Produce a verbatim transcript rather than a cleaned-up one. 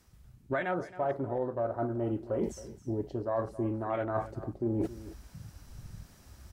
Right now the supply can hold about one hundred eighty plates, which is obviously not enough to completely